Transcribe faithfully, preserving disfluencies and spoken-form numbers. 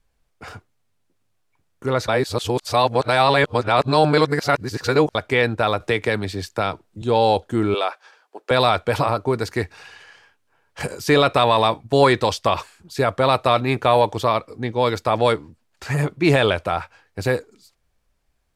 kyllä sä sut saavota ja alepoda, no on milloin sä dulla kentällä tekemisistä, joo kyllä, mutta pelaajat pelaa kuitenkin sillä tavalla voitosta, siellä pelataan niin kauan, kun saa, niin kuin oikeastaan voi vihelletään, ja se